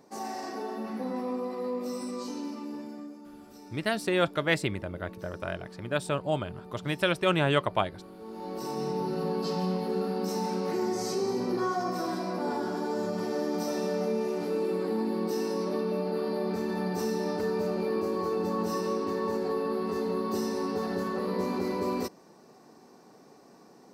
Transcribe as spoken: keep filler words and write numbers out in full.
Mitä jos se ei olekaan vesi, mitä me kaikki tarvitaan eläkseen? Mitä jos se on omena? Koska niitä selvästi on ihan joka paikasta.